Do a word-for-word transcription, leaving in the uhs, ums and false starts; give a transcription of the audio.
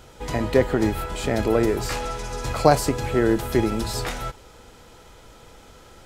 and decorative chandeliers. Classic period fittings